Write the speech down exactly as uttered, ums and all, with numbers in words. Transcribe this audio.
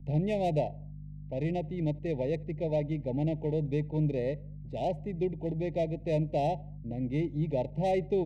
ಧನ್ಯವಾದ. ಪರಿಣತಿ ಮತ್ತೆ ವೈಯಕ್ತಿಕವಾಗಿ ಗಮನ ಕೊಡೋದು ಬೇಕು ಅಂದ್ರೆ ಜಾಸ್ತಿ ದುಡ್ಡು ಕೊಡ್ಬೇಕಾಗತ್ತೆ ಅಂತ ನಂಗೆ ಈಗ ಅರ್ಥ ಆಯ್ತು.